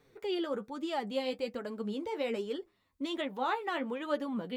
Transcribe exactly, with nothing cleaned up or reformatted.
வாழ்க்கையில் ஒரு புதிய அத்தியாயத்தை தொடங்கும் இந்த வேளையில், நீங்கள் வாழ்நாள் முழுவதும் மகிழ்